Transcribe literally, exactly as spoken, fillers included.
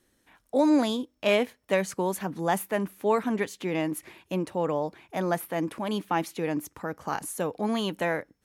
only if their schools have less than four hundred students in total and less than twenty-five students per class. So only if they're